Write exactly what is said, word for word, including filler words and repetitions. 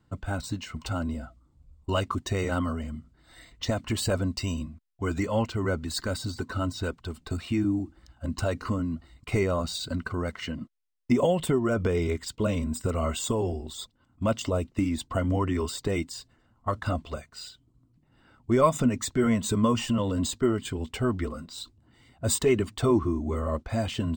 A passage from Tanya, Likutei Amarim, chapter seventeen, where the Alter Rebbe discusses the concept of tohu and tikkun, chaos and correction. The Alter Rebbe explains that our souls, much like these primordial states, are complex. We often experience emotional and spiritual turbulence, a state of tohu where our passions